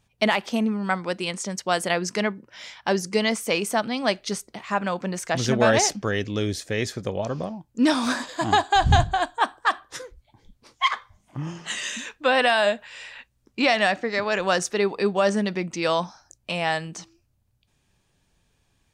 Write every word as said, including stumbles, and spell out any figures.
And I can't even remember what the instance was. And I was gonna, I was gonna say something like just have an open discussion was it about where it. I sprayed Lou's face with a water bottle? No. Oh. But uh, yeah, no, I forget what it was, but it it wasn't a big deal. And